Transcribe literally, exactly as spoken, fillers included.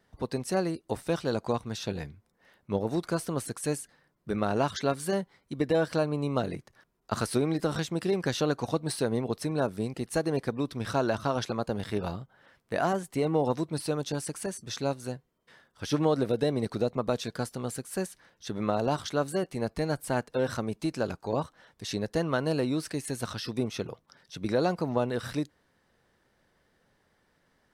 פוטנציאלי הופך ללקוח משלם. מעורבות Customer Success במהלך שלב זה היא בדרך כלל מינימלית, אך עשויים להתרחש מקרים כאשר לקוחות מסוימים רוצים להבין כיצד הם יקבלו תמיכה לאחר השלמת המחירה, ואז תהיה מעורבות מסוימת של ה-Success בשלב זה. חשוב מאוד לוודא מנקודת מבט של Customer Success שבמהלך שלב זה תינתן הצעת ערך אמיתית ללקוח ושינתן מענה ל-use cases החשובים שלו, שבגללם כמובן החליט